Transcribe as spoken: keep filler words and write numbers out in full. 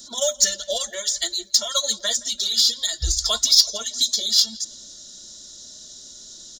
promoted orders an internal investigation at the Scottish Qualifications